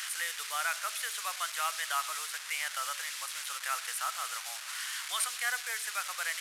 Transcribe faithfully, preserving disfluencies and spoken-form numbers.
फसलें दोबारा कब से सुबह पंजाब में दाखिल हो सकते हैं? ताज़ा तरीन मौसमी सूरत हाल के साथ हाजिर हों। मौसम के अरब पेड़ से बाखबर है।